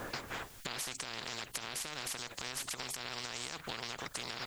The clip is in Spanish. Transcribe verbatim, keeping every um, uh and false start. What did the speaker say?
básica en la actuación. Se le puede preguntar a una I A por una rutina